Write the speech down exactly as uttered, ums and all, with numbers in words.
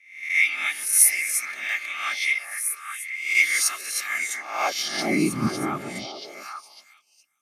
Give yourself the time to watch.